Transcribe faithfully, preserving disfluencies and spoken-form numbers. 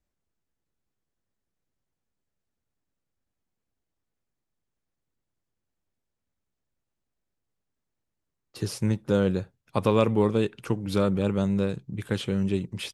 Kesinlikle öyle. Adalar bu arada çok güzel bir yer. Ben de birkaç ay önce gitmiştim.